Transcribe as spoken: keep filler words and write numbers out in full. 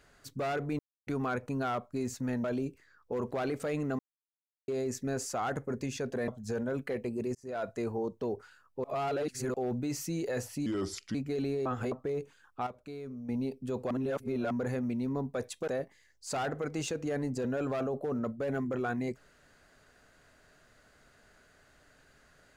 इस बार भी negative marking आपकी इसमें वाली और क्वालिफाइंग नंबर इसमें साठ प्रतिशत रैंक जनरल कैटेगरी से आते हो तो ओबीसी एससी एसटी के लिए यहाँ पे आपके मिनी जो क्वालिफाइंग नंबर है मिनिमम पचपन है, साठ प्रतिशत यानी जनरल वालों को नब्बे नंबर लाने